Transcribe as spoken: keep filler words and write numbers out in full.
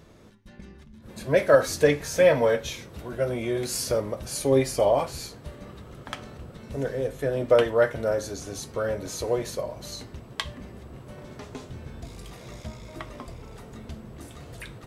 To make our steak sandwich, we're going to use some soy sauce. I wonder if anybody recognizes this brand of soy sauce.